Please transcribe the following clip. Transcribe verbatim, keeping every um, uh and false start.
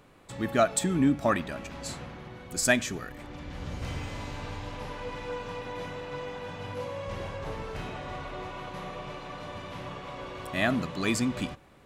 we've got two new party dungeons. The Sanctuary. And the Blazing Peak.